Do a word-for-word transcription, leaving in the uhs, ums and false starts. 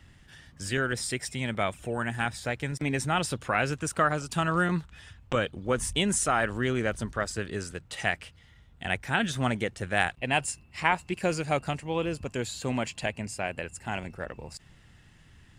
zero to sixty in about four and a half seconds. I mean, it's not a surprise that this car has a ton of room, but what's inside really that's impressive is the tech. And I kind of just want to get to that. And that's half because of how comfortable it is, but there's so much tech inside that it's kind of incredible.